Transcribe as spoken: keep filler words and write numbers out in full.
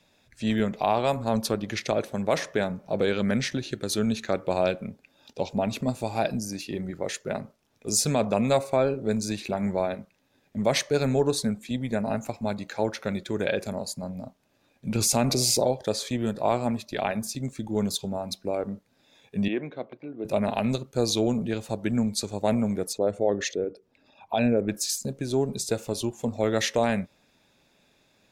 Vivi und Aram haben zwar die Gestalt von Waschbären, aber ihre menschliche Persönlichkeit behalten. Doch manchmal verhalten sie sich eben wie Waschbären. Das ist immer dann der Fall, wenn sie sich langweilen. Im Waschbärenmodus nimmt Vivi dann einfach mal die Couchgarnitur der Eltern auseinander. Interessant ist es auch, dass Vivi und Aram nicht die einzigen Figuren des Romans bleiben. In jedem Kapitel wird eine andere Person und ihre Verbindung zur Verwandlung der zwei vorgestellt. Eine der witzigsten Episoden ist der Versuch von Holger Stein.